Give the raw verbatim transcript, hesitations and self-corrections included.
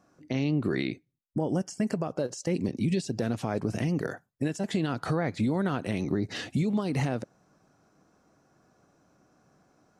angry. Well, let's think about that statement. You just identified with anger. And it's actually not correct. You're not angry. You might have